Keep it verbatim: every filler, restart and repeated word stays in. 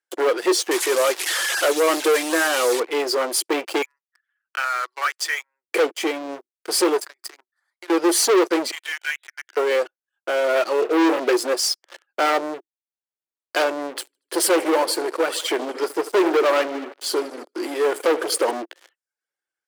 throughout the history, if you like. Uh, what I'm doing now is I'm speaking, uh, writing, coaching, facilitating. You know, the sort of things you do late in the career uh, or, or in business. Um, and to save you answering the question, the, the thing that I'm sort of, you know, focused on